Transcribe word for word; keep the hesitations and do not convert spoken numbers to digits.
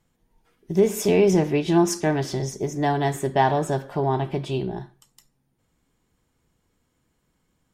This series of regional skirmishes is known as the Battles of Kawanakajima.